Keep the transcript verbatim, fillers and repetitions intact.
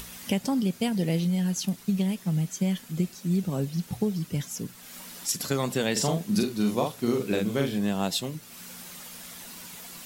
Qu'attendent les pères de la génération Y en matière d'équilibre vie pro, vie perso ? C'est très intéressant de, de voir que la nouvelle génération